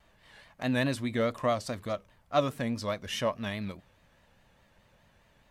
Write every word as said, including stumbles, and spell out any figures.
And then as we go across, I've got other things like the shot name that